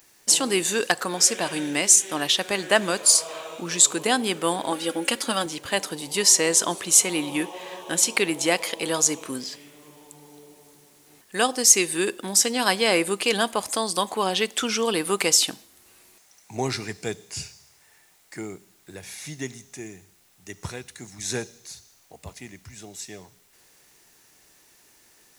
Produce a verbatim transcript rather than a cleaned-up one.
La des vœux a commencé par une messe dans la chapelle d'Amotz, où jusqu'au dernier banc, environ quatre-vingt-dix prêtres du diocèse emplissaient les lieux, ainsi que les diacres et leurs épouses. Lors de ces vœux, Monseigneur Hayet a évoqué l'importance d'encourager toujours les vocations. Moi, je répète que la fidélité des prêtres que vous êtes, en particulier les plus anciens,